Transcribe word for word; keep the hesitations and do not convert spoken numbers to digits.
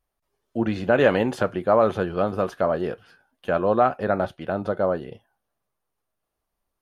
Originàriament s'aplicava als ajudants dels cavallers, que alhora eren aspirants a cavaller.